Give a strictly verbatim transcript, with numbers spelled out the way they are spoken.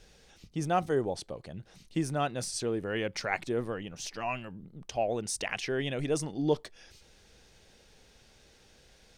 He's not very well spoken. He's not necessarily very attractive or, you know, strong or tall in stature. You know, he doesn't look